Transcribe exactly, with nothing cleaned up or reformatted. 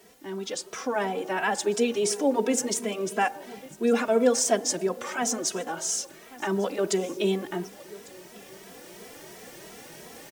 And we just pray that as we do these formal business things, that we will have a real sense of your presence with us and what you're doing in and